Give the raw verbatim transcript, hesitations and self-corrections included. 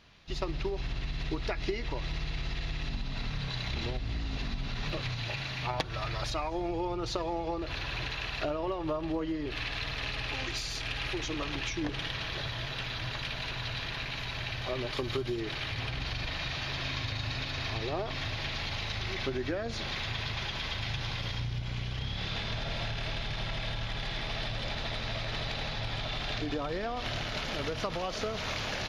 six cents tours au taquet quoi. Bon. Ah là là, ça ronronne, ça ronronne. Alors là on va envoyer. Oui, faut que je m'habitue. On va mettre un peu des. Voilà. Un peu de gaz. Et derrière, eh ben, ça brasse.